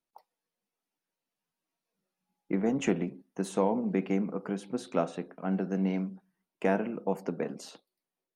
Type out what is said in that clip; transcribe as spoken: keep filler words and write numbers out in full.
Eventually, the song became a Christmas classic under the name "Carol of the Bells".